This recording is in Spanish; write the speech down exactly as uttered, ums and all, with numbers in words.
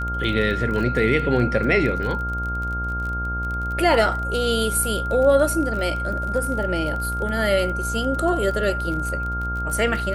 Y de ser bonito y bien como intermedios, ¿no? Claro, y sí, hubo dos, interme- dos intermedios, uno de veinticinco y otro de quince. O sea, imagínate